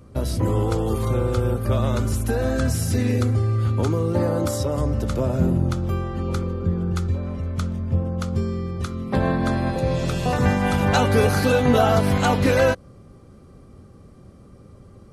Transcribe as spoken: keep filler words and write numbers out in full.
As nog 'n kans te sien om alleen saam te bou. Elke glimlach, elke